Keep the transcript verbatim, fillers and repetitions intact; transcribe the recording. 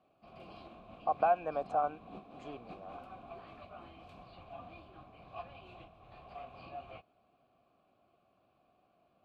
Ha, ben de metancıyım ya.